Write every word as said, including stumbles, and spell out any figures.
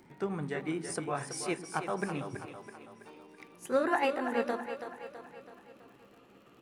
itu menjadi sebuah seed atau benih. Seluruh item YouTube